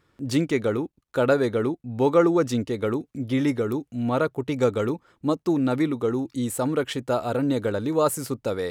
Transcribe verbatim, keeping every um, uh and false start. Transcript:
ಜಿಂಕೆಗಳು, ಕಡವೆಗಳು, ಬೊಗಳುವ ಜಿಂಕೆಗಳು, ಗಿಳಿಗಳು, ಮರಕುಟಿಗಗಳು ಮತ್ತು ನವಿಲುಗಳು ಈ ಸಂರಕ್ಷಿತ ಅರಣ್ಯಗಳಲ್ಲಿ ವಾಸಿಸುತ್ತವೆ.